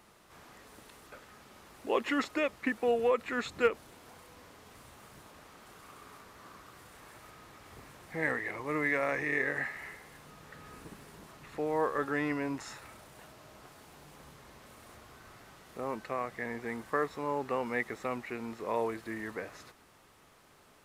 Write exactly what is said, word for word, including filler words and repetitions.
Watch your step, people, watch your step. Here we go, what do we got here? Four agreements. Don't talk anything personal, don't make assumptions, always do your best.